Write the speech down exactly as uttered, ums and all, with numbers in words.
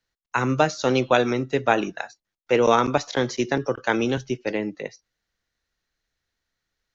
Ambas son igualmente válidas, pero ambas transitan por caminos diferentes.